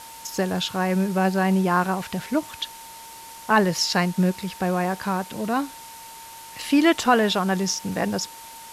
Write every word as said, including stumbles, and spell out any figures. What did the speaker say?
Bestseller schreiben über seine Jahre auf der Flucht. Alles scheint möglich bei Wirecard, oder? Viele tolle Journalisten werden das